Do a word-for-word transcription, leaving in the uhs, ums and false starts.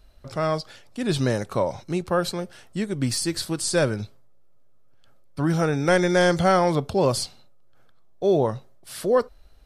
pounds, give this man a call. Me personally, you could be six foot seven, three hundred ninety-nine pounds or plus, or four